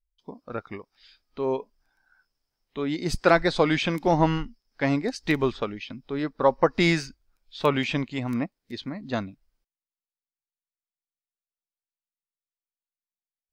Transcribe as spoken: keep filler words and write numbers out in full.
को रख लो। तो तो ये इस तरह के सॉल्यूशन को हम कहेंगे स्टेबल सॉल्यूशन। तो ये प्रॉपर्टीज सॉल्यूशन की हमने इसमें जानी।